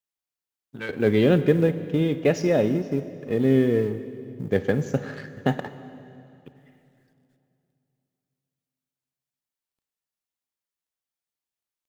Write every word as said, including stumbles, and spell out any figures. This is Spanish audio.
Lo, lo que yo no entiendo es qué, qué hacía ahí si él es defensa.